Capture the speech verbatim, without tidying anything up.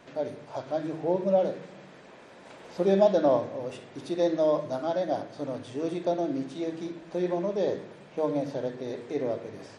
ぱり墓に葬られ、それまでの一連の流れがその十字架の道行きというもので表現されているわけです。